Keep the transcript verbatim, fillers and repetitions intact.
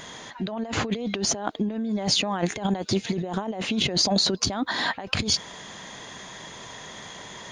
Dans la foulée de sa nomination, Alternative libérale affiche son soutien à Christian